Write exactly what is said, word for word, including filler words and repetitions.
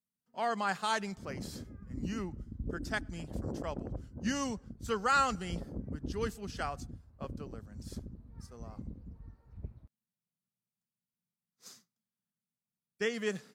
are my hiding place, and you protect me from trouble. You surround me with joyful shouts of deliverance. Selah. David